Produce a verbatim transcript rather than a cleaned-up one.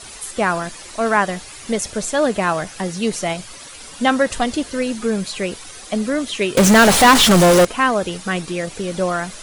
Gower, or rather, Miss Priscilla Gower, as you say. Number twenty-three Broome Street, and Broome Street is not a fashionable locality, my dear Theodora.